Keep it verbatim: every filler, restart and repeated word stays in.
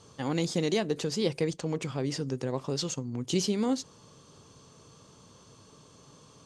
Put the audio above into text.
A una ingeniería, de hecho sí, es que he visto muchos avisos de trabajo de esos, son muchísimos.